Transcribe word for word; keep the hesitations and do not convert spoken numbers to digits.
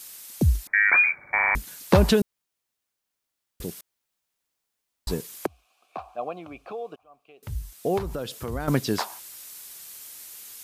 Don't turn it. Now when you record the drum kit, all of those parameters